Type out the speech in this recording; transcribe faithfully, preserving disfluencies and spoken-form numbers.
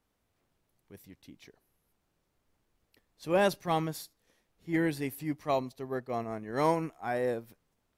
with your teacher. So as promised, here is a few problems to work on on your own. I have